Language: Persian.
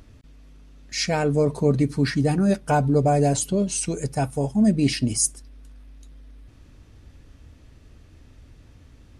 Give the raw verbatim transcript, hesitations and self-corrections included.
شلوار کردی پوشیدن و قبل و بعد از تو سوء تفاهم بیش نیست.